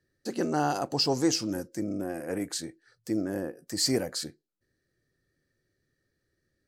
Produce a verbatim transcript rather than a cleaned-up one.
και να αποσοβήσουν την ρήξη, την, τη σύραξη.